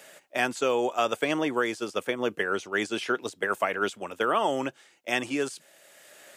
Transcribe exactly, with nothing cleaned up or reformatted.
And so uh, the family raises, the family of bears raises shirtless bear fighter as one of their own, and he is